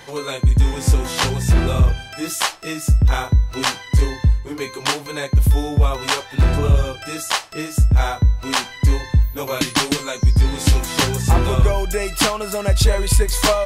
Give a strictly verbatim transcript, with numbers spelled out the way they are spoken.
What like we do it, so show us some love. This is how we do. We make a move and act a fool while we up in the club. This is how we do. Nobody do it like we do it, so show us some love. I put gold Daytonas on that cherry six four.